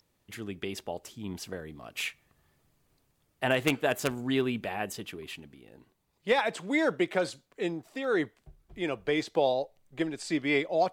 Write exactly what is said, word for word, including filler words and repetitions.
Major League Baseball teams very much. And I think that's a really bad situation to be in. Yeah, it's weird because in theory, you know, baseball, given its C B A, ought